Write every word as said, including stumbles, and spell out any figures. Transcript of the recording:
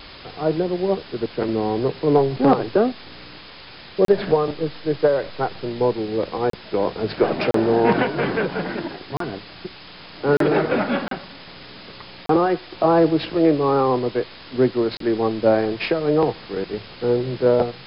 I've never worked with a tremolo arm, not for a long time. No, don't. Well, this one, this, this Eric Clapton model that I've got has got a tremolo arm. Mine has. And, uh, and I, I was swinging my arm a bit rigorously one day and showing off, really. And uh,